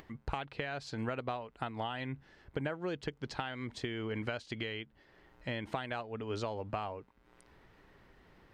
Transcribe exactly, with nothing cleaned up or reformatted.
podcasts and read about online, but never really took the time to investigate and find out what it was all about.